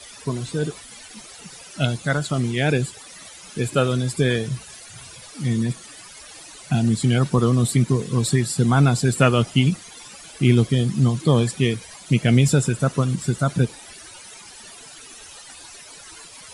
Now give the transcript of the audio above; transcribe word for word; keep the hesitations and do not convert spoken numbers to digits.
conocer uh, caras familiares. He estado en este, en este uh, misionero por unos cinco o seis semanas. He estado aquí y lo que noto es que mi camisa se está, se está apretando.